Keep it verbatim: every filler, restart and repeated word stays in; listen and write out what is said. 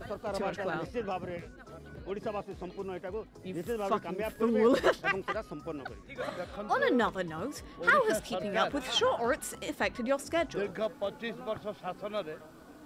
सरकार निश्चित भाव में ओडिशावासी संपूर्ण एटाको निश्चित भाव कामयाब करबे एवं सेटा संपन्न करबे। On another note, how has keeping up with shorts affected your schedule? दीर्घ पच्चीस वर्ष शासन रे